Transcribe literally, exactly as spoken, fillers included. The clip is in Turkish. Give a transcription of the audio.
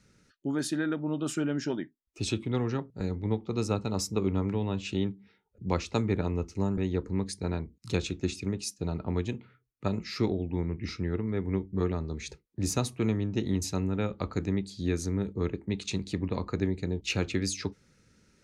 Bu vesileyle bunu da söylemiş olayım. Teşekkürler hocam. Eee, bu noktada zaten aslında önemli olan şeyin baştan beri anlatılan ve yapılmak istenen, gerçekleştirmek istenen amacın ben şu olduğunu düşünüyorum ve bunu böyle anlamıştım. Lisans döneminde insanlara akademik yazımı öğretmek için ki burada akademik hani çerçevesi çok